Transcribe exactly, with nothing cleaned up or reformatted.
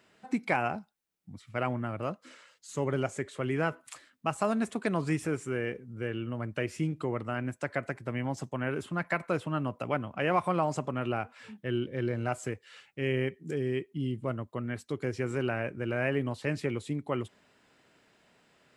platicada, como si fuera una, ¿verdad?, sobre la sexualidad. Basado en esto que nos dices de, del noventa y cinco, ¿verdad? En esta carta que también vamos a poner, es una carta, es una nota. Bueno, ahí abajo la vamos a poner la, el, el enlace. Eh, eh, y bueno, con esto que decías de la, de la edad de la inocencia, de los cinco a los